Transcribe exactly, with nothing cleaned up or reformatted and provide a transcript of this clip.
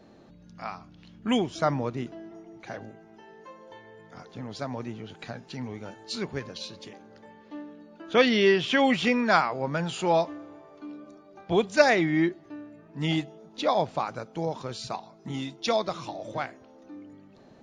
啊，入三摩地开悟啊，进入三摩地就是开进入一个智慧的世界。所以修心呢，我们说不在于你教法的多和少，你教的好坏，